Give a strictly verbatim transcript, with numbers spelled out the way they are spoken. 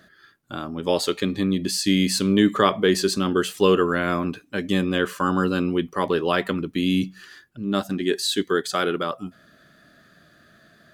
Um, we've also continued to see some new crop basis numbers float around. Again, they're firmer than we'd probably like them to be. Nothing to get super excited about.